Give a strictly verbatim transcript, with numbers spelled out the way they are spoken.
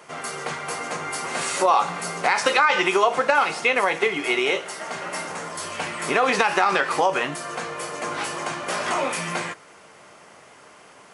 Fuck. Ask the guy, did he go up or down? He's standing right there, you idiot. You know he's not down there clubbing.